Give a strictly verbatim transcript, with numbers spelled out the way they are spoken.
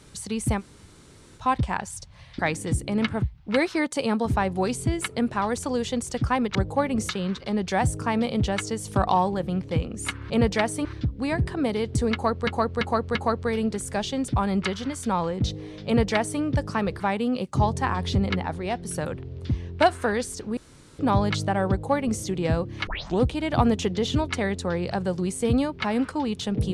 University Sam podcast, Crisis in Improv. We're here to amplify voices, empower solutions to climate recording change, and address climate injustice for all living things. In addressing, we are committed to incorporate, corporate, corporate, incorporating discussions on Indigenous knowledge in addressing the climate, providing a call to action in every episode. But first, we acknowledge that our recording studio, located on the traditional territory of the Luiseño Payam Cowicham people,